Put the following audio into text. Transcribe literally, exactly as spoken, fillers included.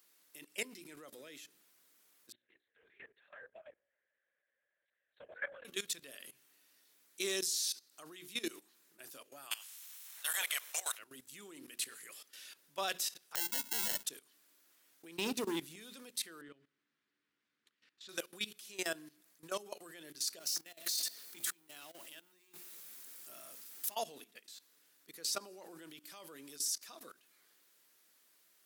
and ending in Revelation. It's the entire Bible. So what I want to do today is a review. And I thought, wow, they're going to get bored of reviewing material. But I think we have to. We need to review the material so that we can know what we're going to discuss next between now and the uh, fall holy days. Because some of what we're going to be covering is covered